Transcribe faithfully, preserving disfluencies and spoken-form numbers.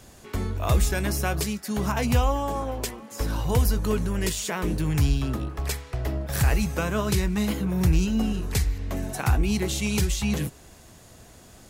آشتن سبزی تو حیاط، حوض گلدون شمدونی، خرید برای مهمونی، تعمیر شیر و شیر